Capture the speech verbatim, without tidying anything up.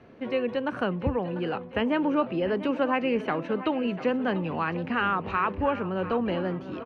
这个真的很不容易了。咱先不说别的，就说它这个小车动力真的牛啊！你看啊，爬坡什么的都没问题。